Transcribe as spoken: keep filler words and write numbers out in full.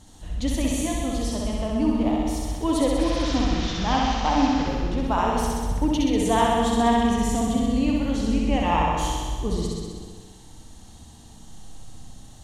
de seiscentos e setenta mil reais. Os recursos são destinados para emprego de vales utilizados na aquisição de livros literários. Os